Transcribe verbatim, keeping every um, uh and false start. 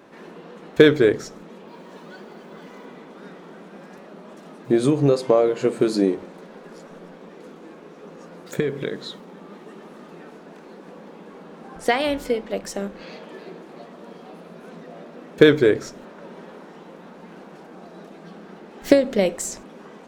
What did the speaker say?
Piplix. Wir suchen das Magische für Sie. Piplix. Sei ein Piplexer. Piplix. Piplix.